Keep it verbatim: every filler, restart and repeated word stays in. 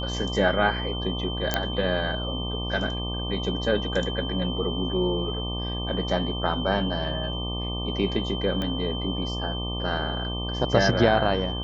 bersejarah itu juga ada, untuk karena di Jogja juga dekat dengan Borobudur, ada Candi Prambanan, itu itu juga menjadi wisata sejarah, sejarah ya.